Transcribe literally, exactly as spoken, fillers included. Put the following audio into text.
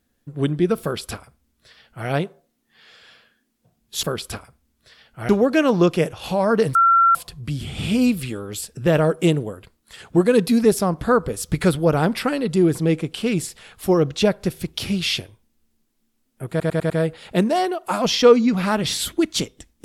Wouldn't be the first time. All right. First time. All right. So we're going to look at hard and soft behaviors that are inward. We're going to do this on purpose because what I'm trying to do is make a case for objectification. Okay. Okay. Okay. And then I'll show you how to switch it.